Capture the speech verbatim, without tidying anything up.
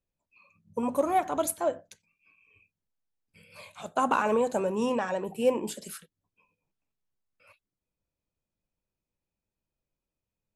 والمكرونه يعتبر استوت. حطها بقى على مية وتمانين على ميتين، مش هتفرق.